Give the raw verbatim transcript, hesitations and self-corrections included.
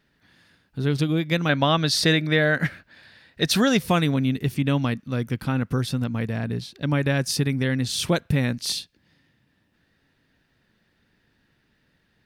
So, so again, my mom is sitting there. It's really funny when you, if you know my, like the kind of person that my dad is, and my dad's sitting there in his sweatpants,